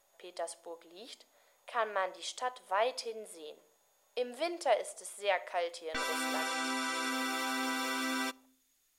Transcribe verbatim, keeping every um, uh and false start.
Petersburg liegt, kann man die Stadt weithin sehen. Im Winter ist es sehr kalt hier in Russland.